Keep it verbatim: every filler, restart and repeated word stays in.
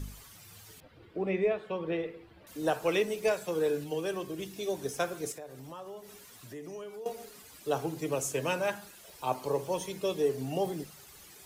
una idea sobre la polémica sobre el modelo turístico que sabe que se ha armado de nuevo las últimas semanas a propósito de movilidad.